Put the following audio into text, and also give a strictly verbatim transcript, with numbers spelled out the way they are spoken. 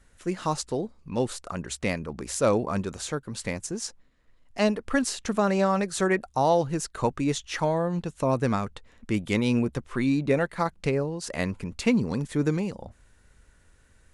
hostile, most understandably so under the circumstances, and Prince Trevannion exerted all his copious charm to thaw them out, beginning with the pre-dinner cocktails and continuing through the meal.